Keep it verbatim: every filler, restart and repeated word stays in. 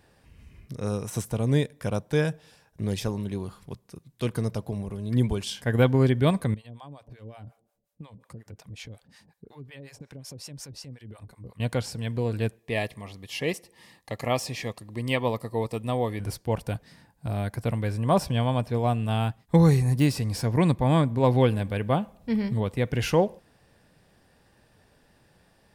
э, со стороны карате начала нулевых. Вот только на таком уровне, не больше. Когда был ребенком, меня мама отвела, ну, когда там еще, вот я, если прям совсем-совсем ребенком был. Мне кажется, мне было лет пять, может быть, шесть. Как раз еще как бы не было какого-то одного вида спорта, которым бы я занимался. Меня мама отвела на... Ой, надеюсь, я не совру, но, по-моему, это была вольная борьба. Mm-hmm. Вот, я пришел.